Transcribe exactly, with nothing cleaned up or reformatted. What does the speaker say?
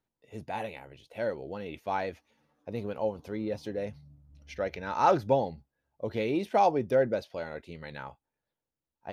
his batting average is terrible. one eighty-five. I think he went oh and three yesterday, striking out. Alex Bohm. Okay, he's probably third best player on our team right now. I,